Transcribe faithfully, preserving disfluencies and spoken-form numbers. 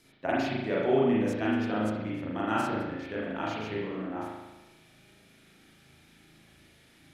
Dann stieg der Boden in das ganze Stammesgebiet von Manasse und den Stämmen Ascher, Schebul und Naphtali.